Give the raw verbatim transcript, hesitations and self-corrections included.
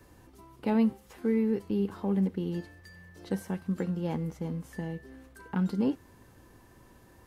going through the hole in the bead just so I can bring the ends in, so underneath.